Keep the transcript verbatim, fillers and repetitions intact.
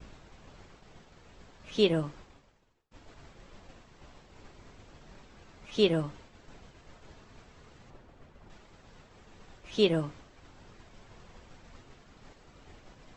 Giro. Giro. Giro.